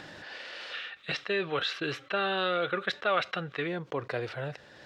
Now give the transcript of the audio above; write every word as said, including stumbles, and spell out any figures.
Este pues está, creo que está bastante bien porque a diferencia